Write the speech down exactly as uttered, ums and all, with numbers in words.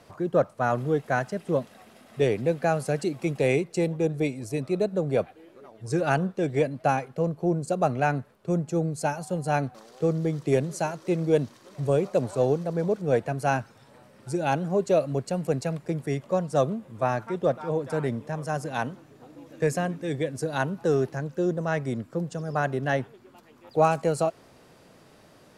kỹ thuật vào nuôi cá chép ruộng để nâng cao giá trị kinh tế trên đơn vị diện tích đất nông nghiệp. Dự án thực hiện tại thôn Khun xã Bằng Lang, thôn Trung xã Xuân Giang, thôn Minh Tiến xã Tiên Nguyên với tổng số năm mươi mốt người tham gia. Dự án hỗ trợ một trăm phần trăm kinh phí con giống và kỹ thuật cho hộ gia đình tham gia dự án. Thời gian thực hiện dự án từ tháng tư năm hai nghìn không trăm hai mươi ba đến nay. Qua theo dõi